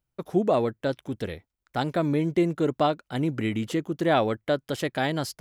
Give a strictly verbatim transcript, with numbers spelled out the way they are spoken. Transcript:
खूब आवडटात कुत्रे, तांकां मेन्टेन करपाक आनी ब्रिडीचे कुत्रे आवडटात तशें कांय नासता.